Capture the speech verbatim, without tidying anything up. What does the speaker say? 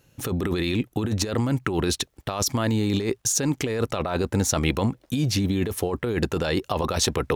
ഫെബ്രുവരിയിൽ ഒരു German tourist ടാസ്മാനിയയിലെ saint Clare തടാകത്തിന് സമീപം ഈ ജീവിയുടെ ഫോട്ടോ എടുത്തതായി അവകാശപ്പെട്ടു.